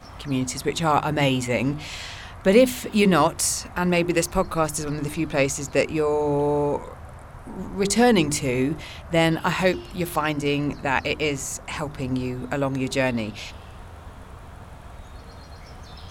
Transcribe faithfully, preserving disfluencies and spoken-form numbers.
communities, which are amazing. But if you're not, and maybe this podcast is one of the few places that you're returning to, then I hope you're finding that it is helping you along your journey.